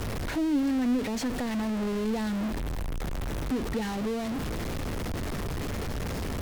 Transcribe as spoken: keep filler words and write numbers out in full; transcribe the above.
พรุ่งนี้มันหยุดราชการเอาหรือยังหยุดยาวด้วย